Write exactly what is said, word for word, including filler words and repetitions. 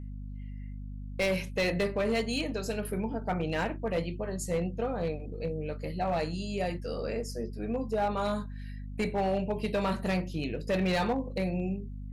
Este, después de allí, entonces nos fuimos a caminar por allí, por el centro, en, en lo que es la bahía y todo eso, y estuvimos ya más, tipo un poquito más tranquilos. Terminamos en